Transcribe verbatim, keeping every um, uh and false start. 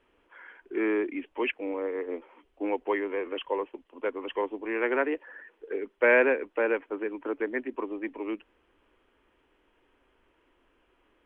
e depois com, com o apoio da, da Escola, portanto, da Escola Superior Agrária, para, para fazer o tratamento e produzir produtos